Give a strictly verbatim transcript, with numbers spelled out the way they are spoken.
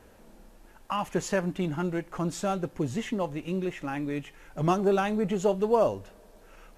after seventeen hundred concerned the position of the English language among the languages of the world.